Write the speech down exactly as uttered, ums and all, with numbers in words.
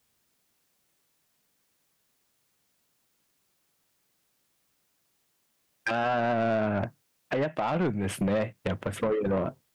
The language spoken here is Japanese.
ああ、あ、やっぱあるんですね。やっぱそういうのは。